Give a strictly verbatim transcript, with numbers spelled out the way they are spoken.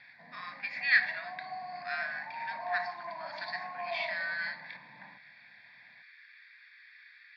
Uh, basically, I've traveled to uh, different parts of the world, such as Malaysia,